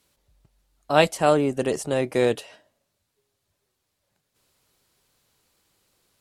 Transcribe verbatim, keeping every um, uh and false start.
I tell you that it's no good.